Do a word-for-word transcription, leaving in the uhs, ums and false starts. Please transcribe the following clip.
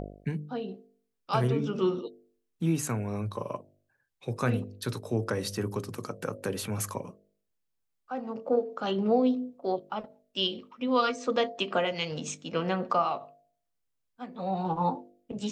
んはい。あ、どうぞどうぞ。ゆいさんはなんか、他はい。にちょっと後悔してることとかってあったりしますか？あの、後悔もう一個あって、これは育ってからなんですけど、なんか、あのー